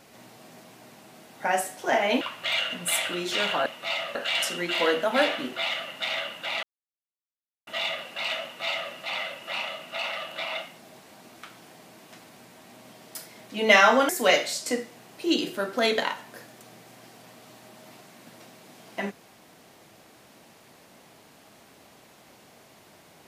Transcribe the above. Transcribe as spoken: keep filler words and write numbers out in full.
Press play and squeeze your heart to record the heartbeat. You now want to switch to P for playback. And